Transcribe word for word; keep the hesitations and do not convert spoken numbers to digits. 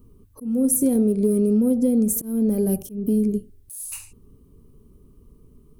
Humusi ya milioni moja ni sawa na laki mbili.